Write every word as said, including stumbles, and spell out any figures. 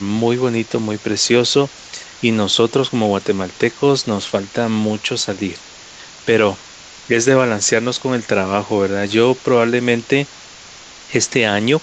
muy bonito, muy precioso, y nosotros como guatemaltecos nos falta mucho salir, pero es de balancearnos con el trabajo, ¿verdad? Yo probablemente este año